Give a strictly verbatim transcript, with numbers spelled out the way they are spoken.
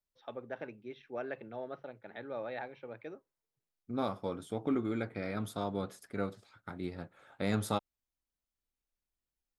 اصحابك دخل الجيش وقال لك ان هو مثلا كان حلو او اي حاجه شبه كده؟ لا خالص، هو كله بيقول لك هي ايام صعبه وتفتكرها وتضحك عليها. ايام صعبه.